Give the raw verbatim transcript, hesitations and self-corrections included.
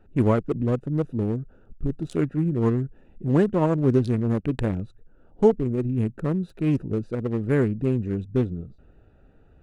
He wiped the blood from the floor, put the surgery in order, and went on with his interrupted task, hoping that he had come scatheless out of a very dangerous business.